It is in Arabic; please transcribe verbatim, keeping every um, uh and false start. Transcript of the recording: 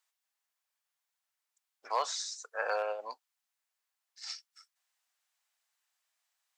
بُص، آمم